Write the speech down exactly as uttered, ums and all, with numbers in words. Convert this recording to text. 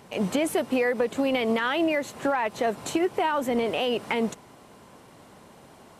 disappeared between a nine-year stretch of two thousand eight and